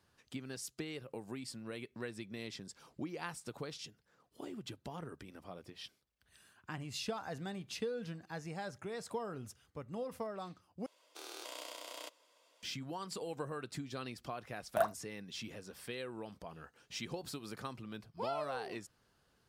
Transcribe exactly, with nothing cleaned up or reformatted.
Given a spate of recent re- resignations, we asked the question, why would you bother being a politician? And he's shot as many children as he has grey squirrels, but Noel Furlong... W- She once overheard a Two Johnnies podcast fan saying she has a fair rump on her. She hopes it was a compliment. Maura is...